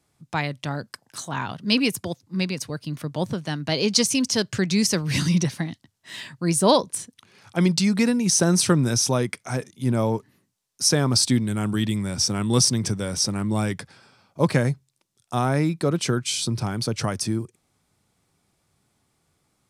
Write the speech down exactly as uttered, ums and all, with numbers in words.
by a dark cloud. Maybe it's both, maybe it's working for both of them, but it just seems to produce a really different result. I mean, do you get any sense from this? Like, I, you know, say I'm a student and I'm reading this and I'm listening to this and I'm like, okay, I go to church sometimes. I try to.